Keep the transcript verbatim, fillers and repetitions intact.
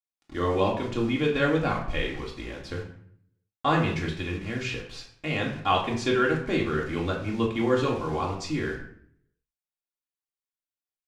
"You're welcome to leave it there without pay," was the answer. "I'm interested in airships, and I'll consider it a favor if you'll let me look yours over while it's here."